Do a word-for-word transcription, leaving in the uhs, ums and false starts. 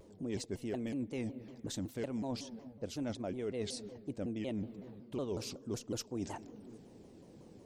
muy especialmente los enfermos, personas mayores y también todos los que los cuidan.